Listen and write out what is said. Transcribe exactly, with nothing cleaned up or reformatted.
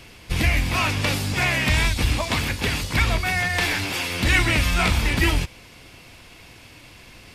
Can't understand what the kill a man. Here is something you